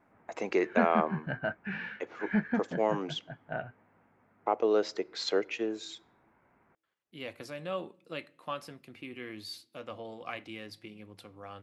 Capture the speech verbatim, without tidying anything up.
I think it um, it p- performs probabilistic searches. Yeah, because I know like quantum computers, uh, the whole idea is being able to run